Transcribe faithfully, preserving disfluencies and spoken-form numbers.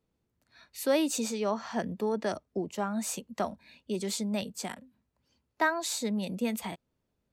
所以其实有很多的武装行动，也就是内战。当时缅甸才